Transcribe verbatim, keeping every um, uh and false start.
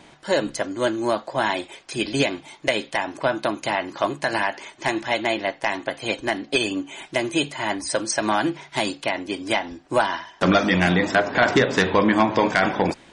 เพิ่มจำนวนงัวควายที่เลี้ยงได้ตามความต้องการของตลาดทั้งภายในและต่างประเทศนั่นเองดังที่ท่านสมสมรให้การยืนยันว่าสำหรับอย่างงานเลี้ยงสัตว์ถ้าเทียบเสร็จความมีห้องต้องการคง